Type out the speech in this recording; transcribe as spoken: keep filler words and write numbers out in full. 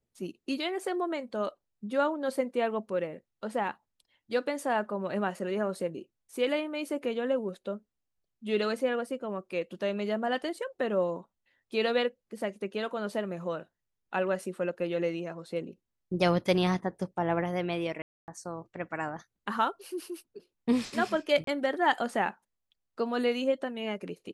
Sí, y yo en ese momento, yo aún no sentí algo por él. O sea, yo pensaba como, es más, se lo dije a José Luis, si él a mí me dice que yo le gusto, yo le voy a decir algo así como que tú también me llamas la atención, pero quiero ver, o sea, que te quiero conocer mejor. Algo así fue lo que yo le dije a José Luis. Ya vos tenías hasta tus palabras de medio rechazo preparadas. Ajá. No, porque en verdad, o sea, como le dije también a Cristi,